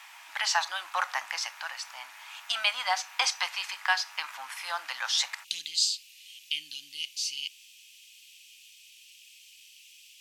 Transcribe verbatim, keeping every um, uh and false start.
empresas, no importa en qué sector estén, y medidas específicas en función de los sectores en donde se